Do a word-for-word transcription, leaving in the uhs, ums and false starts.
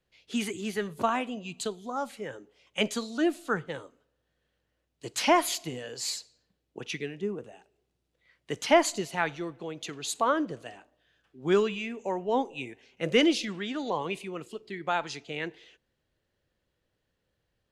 He's, he's inviting you to love him and to live for him. The test is what you're going to do with that. The test is how you're going to respond to that. Will you or won't you? And then as you read along, if you want to flip through your Bibles, you can.